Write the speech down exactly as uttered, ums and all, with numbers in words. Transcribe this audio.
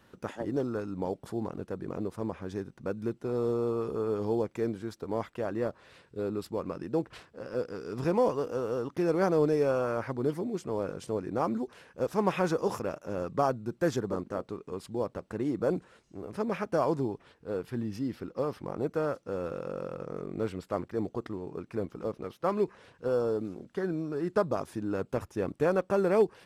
تحوين الموقف معناتها بما انه فما حاجات تبدلت هو كان جوستومون حكى عليها الاسبوع الماضي. دونك فريمون لقينا روحنا هنا حبوا نفهموا شنو شنو اللي نعملوا. فما حاجه اخرى بعد التجربه نتاع اسبوع تقريبا، فما حتى عضو في الليزي في الاوف معناتها نجم نستعمل كلام وقلت له الكلام في الاوف نجم نستعمله، كان يتبع في التغطيه نتاعنا، قال راهو